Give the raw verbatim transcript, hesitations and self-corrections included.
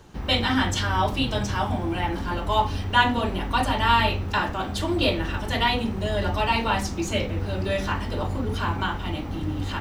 เป็นอาหารเช้าฟรีตอนเช้าของโรงแรมนะคะแล้วก็ด้านบนเนี่ยก็จะได้ตอนช่วงเย็นนะคะก็จะได้ดินเนอร์แล้วก็ได้ไวน์สุดพิเศษไปเพิ่มด้วยค่ะถ้าเกิดว่าคุณลูกค้ามาภายในปีนี้ค่ะ